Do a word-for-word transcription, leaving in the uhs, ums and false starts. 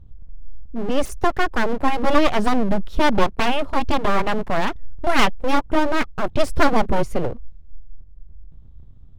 বিশ টকা কম কৰিবলৈ এজন দুখীয়া বেপাৰীৰ সৈতে দৰদাম কৰা মোৰ আত্মীয়ক লৈ মই অতিষ্ঠ হৈ পৰিছিলোঁ।